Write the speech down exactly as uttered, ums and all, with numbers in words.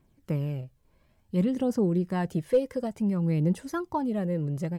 네. 예를 들어서 우리가 딥페이크 같은 경우에는 초상권이라는 문제가